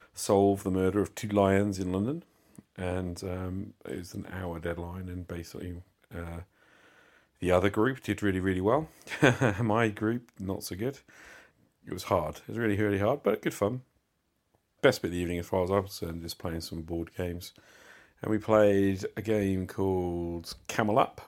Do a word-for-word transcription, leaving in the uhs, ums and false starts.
solve the murder of two lions in London, and um, it was an hour deadline, and basically uh, the other group did really, really well. My group, not so good. It was hard. It was really, really hard, but good fun. Best bit of the evening as far as I was concerned, just playing some board games. And we played a game called Camel Up,